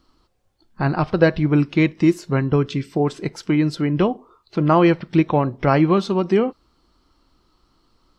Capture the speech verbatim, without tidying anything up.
And after that you will get this Windows GeForce Experience window. So now you have to click on drivers over there.